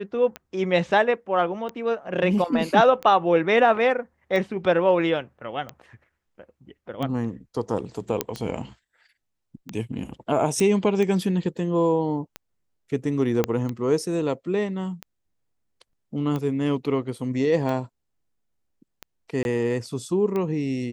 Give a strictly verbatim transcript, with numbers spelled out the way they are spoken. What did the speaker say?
YouTube y me sale por algún motivo recomendado para volver a ver el Super Bowl León. Pero bueno, pero bueno. Man, total, total, o sea, Dios mío. Así hay un par de canciones que tengo que tengo ahorita, por ejemplo, ese de La Plena, unas de Neutro que son viejas, que es Susurros y